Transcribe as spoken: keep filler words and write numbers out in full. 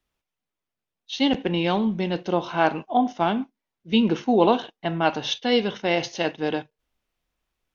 Sinnepanelen binne troch harren omfang wyngefoelich en moatte stevich fêstset wurde.